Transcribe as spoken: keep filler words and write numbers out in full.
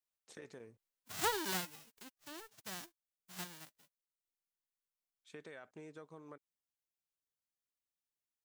সেটাই। ভাল লাগে। একটু একটা ভাল লাগে। সেটাই আপনি যখন মা